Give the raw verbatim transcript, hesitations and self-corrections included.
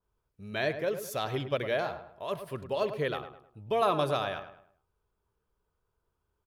میں کل ساحل پر گیا اور فٹ بال کھیلا۔ بڑا مزہ آیا۔